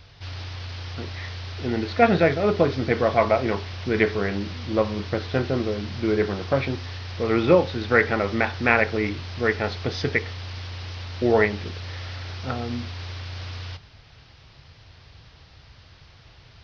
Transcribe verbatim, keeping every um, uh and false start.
In the discussion section, other places in the paper I'll talk about, you know, do they differ in level of depressive symptoms or do they differ in depression? But the results is very kind of mathematically, very kind of specific oriented. Um,